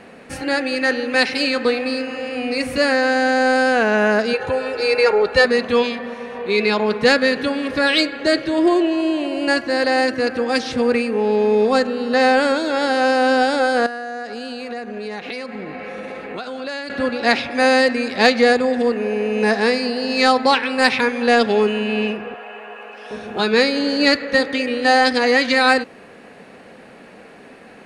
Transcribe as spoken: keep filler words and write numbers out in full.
من المحيض من نسائكم إن ارتبتم إن ارتبتم فعدتهن ثلاثة أشهر واللائي لم يحضن وأولاة الأحمال أجلهن أن يضعن حملهن ومن يتق الله يجعل